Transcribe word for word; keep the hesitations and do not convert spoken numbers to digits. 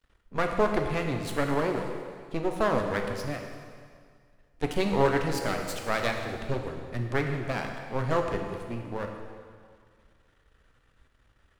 My poor companion has run away with him. He will fall and break his neck." The king ordered his guides to ride after the pilgrim and bring him back, or help him if need were.